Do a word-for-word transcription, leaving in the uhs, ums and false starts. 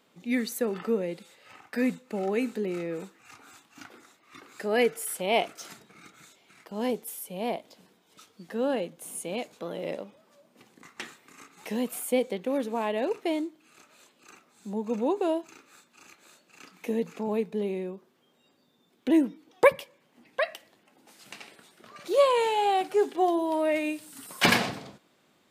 You're so good. Good boy, Blue. Good sit. Good sit. Good sit, Blue. Good sit. The door's wide open. Mooga booga. Good boy, Blue. Blue, brick, brick. Yeah, good boy.